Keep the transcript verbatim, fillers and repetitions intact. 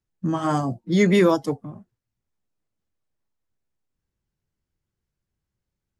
まあ、指輪とか。